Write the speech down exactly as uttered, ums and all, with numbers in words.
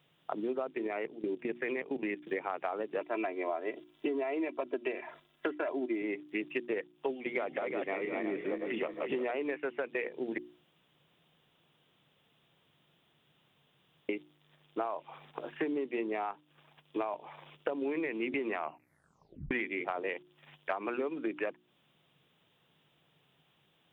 အမျိုးသားပညာရေးဥပဒေပြင်ဆင်တဲ့ဥပဒေဆိုတဲ့ဟာဒါလည်းပြဋ္ဌာန်းနိုင်ခဲ့ပါတယ်ပညာရေးနဲ့ပတ်သက်တဲ့ဆက်ဆက်ဥပဒေဒီဖြစ်တဲ့ပုံလီကကြာကြာကြာရေးဆိုတော့ပညာရေးနဲ့ဆက်ဆက်တဲ့ဥပဒေနောက်အစင်းပညာနောက်တမွေးနဲ့နည်းပညာဥပဒေတွေဟာလည်းဒါမလွဲမသွေပြတ်